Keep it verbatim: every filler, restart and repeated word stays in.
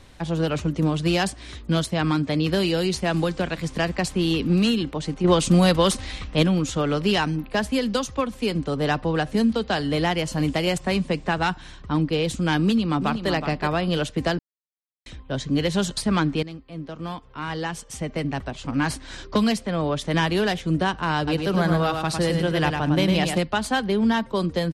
casos de los últimos días no se han mantenido y hoy se han vuelto a registrar casi mil positivos nuevos en un solo día. Casi el dos por ciento de la población total del área sanitaria está infectada, aunque es una mínima parte mínima la parte. que acaba en el hospital. Los ingresos se mantienen en torno a las setenta personas. Con este nuevo escenario, la Xunta ha abierto, abierto una, una nueva fase, fase dentro de la, de la pandemia. pandemia. Se pasa de una contención